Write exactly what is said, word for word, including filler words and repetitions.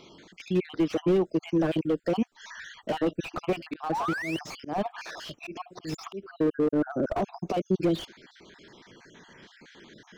depuis des années aux côtés de Marine Le Pen, avec mes collègues du Rassemblement national, et donc je sais qu'en compagnie bien sûr